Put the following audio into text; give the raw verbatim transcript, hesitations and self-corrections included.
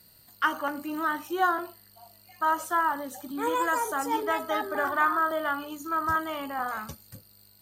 A continuación, pasa a describir las salidas del programa de la misma manera.